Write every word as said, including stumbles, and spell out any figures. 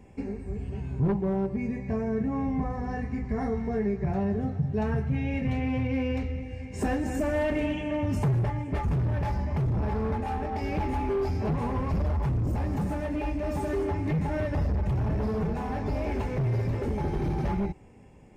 महावीर तारो मार्ग कामणगारो लागे रे संसारी नु संग तारो लागे रे संसारी नु संग तारो लागे रे।